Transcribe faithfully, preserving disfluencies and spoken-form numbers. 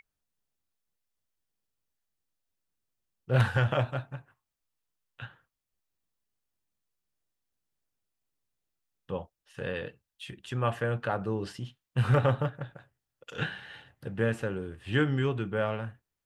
Bon, c'est, tu, tu m'as fait un cadeau aussi. Eh bien, c'est le vieux mur de Berlin.